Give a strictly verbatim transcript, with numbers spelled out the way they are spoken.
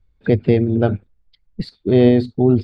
कहते हैं मतलब स्कूल